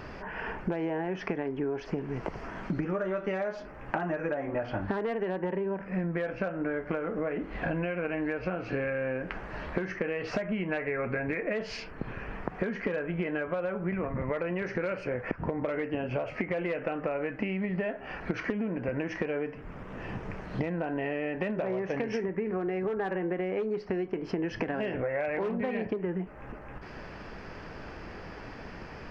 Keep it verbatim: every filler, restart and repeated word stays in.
Baina euskera jo zielbet. Bilbora joateaz, han erdera egin behar zan? Han erdera, derrigor. Egin behar zan, klaro, bai, han erdera egin behar zan, ze euskera ez dakinak egoten, ez euskera dikena badau Bilbon, bardein euskera, ze konpraketan zazpikalia tanta beti ibilde, euskeldunetan euskera beti. Dendan, denda bai, baten euskaldune Bilbon, egon arren bere egin izte deken izan euskera. Ez, bai, egon dire.